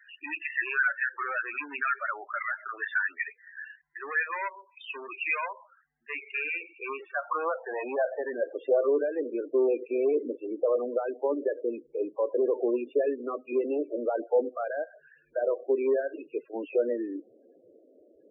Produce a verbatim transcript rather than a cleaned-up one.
inicié a hacer pruebas de luminol para buscar rastros de sangre. Luego surgió de que esa prueba se debía hacer en la sociedad rural en virtud de que necesitaban un galpón, ya que el, el potrero judicial no tiene un galpón para dar oscuridad y que funcione el